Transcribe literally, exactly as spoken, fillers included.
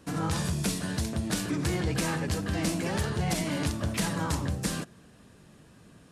You really gotta go think of it.